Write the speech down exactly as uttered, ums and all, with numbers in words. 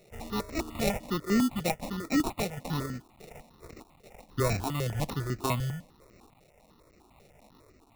Jetzt mit unverwachsene Installation. Ja, hallo und herzlich willkommen